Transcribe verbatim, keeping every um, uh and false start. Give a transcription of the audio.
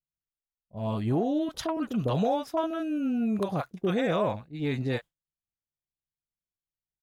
어, 요 차원을 좀 넘어서는 것 같기도 해요. 이게 이제